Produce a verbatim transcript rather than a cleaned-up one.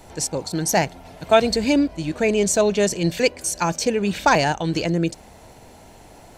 the spokesman said. According to him, the Ukrainian soldiers inflict artillery fire on the enemy